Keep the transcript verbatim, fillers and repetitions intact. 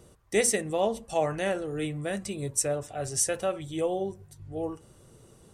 This involved Parnell reinventing itself as a set of old-world